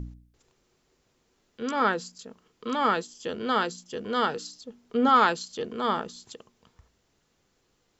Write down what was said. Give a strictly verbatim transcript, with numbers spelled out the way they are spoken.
настя настя настя настя настя настя